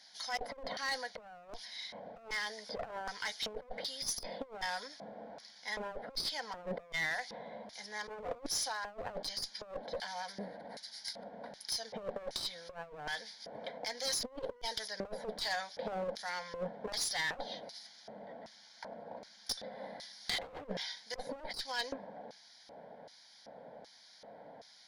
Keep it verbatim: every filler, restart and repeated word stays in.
quite some time ago, and um, I paper pieced him, and I put him on there, and then on the inside I just put um, some paper to uh, run, and this meet me under the mistletoe came from my stash. This next one